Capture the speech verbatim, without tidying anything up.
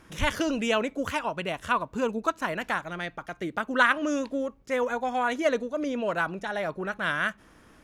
แค่ครึ่งเดียวนี่กูแค่ออกไปแดกข้าวกับเพื่อนกูก็ใส่หน้ากากอนามัยปกติปะกูล้างมือกูเจลแอลกอฮอล์ไอ้เหี้ยอะไรกูก็มีหมดอ่ะมึงจะอะไรกับกูนักหนา